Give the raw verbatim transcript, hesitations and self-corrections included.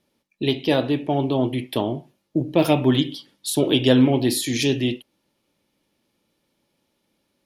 Les cas dépendants du temps ou paraboliques sont également des sujets d'étude.